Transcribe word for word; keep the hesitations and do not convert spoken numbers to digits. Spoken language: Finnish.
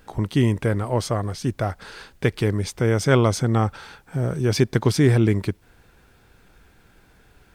kuin kiinteänä osana sitä tekemistä ja sellaisena, ja sitten kun siihen linkit